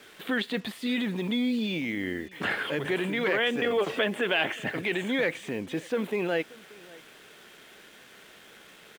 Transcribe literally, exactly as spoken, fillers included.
First episode of the new year. I've got a new accent. Brand new offensive accent. I've got a new accent. It's something like...